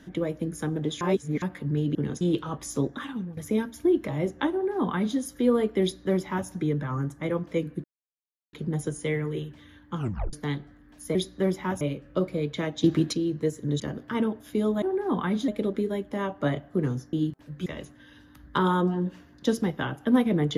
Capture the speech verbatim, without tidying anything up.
Do I think some of the strategies could maybe, you know, be obsolete? I don't want to say obsolete, guys. I don't know. I just feel like there's there's has to be a balance. I don't think we could necessarily one hundred percent say there's, there's has to say, okay, ChatGPT, this industry. I don't feel like, I don't know. I just like it'll be like that, but who knows? Be, be guys. Um, just my thoughts. And like I mentioned,